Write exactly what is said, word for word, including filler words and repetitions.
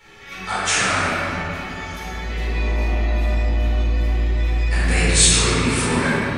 I tried. And they destroyed me forever.